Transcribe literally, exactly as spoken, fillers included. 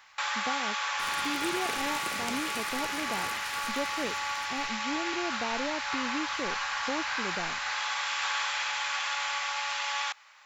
Das TV ᱨᱮ ᱟᱭᱟᱜ ᱠᱟᱹᱢᱤᱭ ᱮᱛᱚᱦᱚᱵ ᱞᱮᱫᱟᱭ ᱡᱚᱠᱷᱮᱡ ᱟᱡ ᱡᱩᱢ ᱨᱮ ᱵᱟᱨᱭᱟ ᱴᱤᱵᱷᱤ ᱥᱳ ᱦᱳᱥᱴ ᱞᱮᱫᱟᱭ ᱾